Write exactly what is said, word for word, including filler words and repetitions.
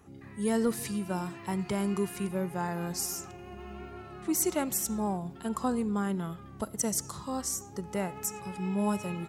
yellow fever and dengue fever virus. We see them small and call it minor, but it has caused the death of more than we